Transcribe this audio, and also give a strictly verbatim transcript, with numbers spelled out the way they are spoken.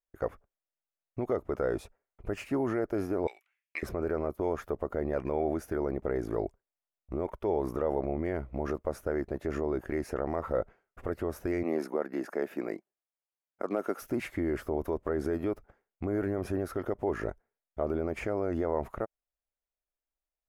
«Ну как пытаюсь? Почти уже это сделал, несмотря на то, что пока ни одного выстрела не произвел. Но кто в здравом уме может поставить на тяжелый крейсер «Амаха» в противостоянии с гвардейской Афиной? Однако к стычке, что вот-вот произойдет, мы вернемся несколько позже, а для начала я вам вкратце